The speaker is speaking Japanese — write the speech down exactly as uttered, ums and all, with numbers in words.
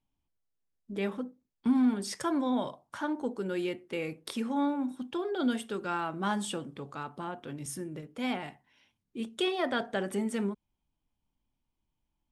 で、ほ、うん、しかも韓国の家って基本ほとんどの人がマンションとかアパートに住んでて、一軒家だったら全然も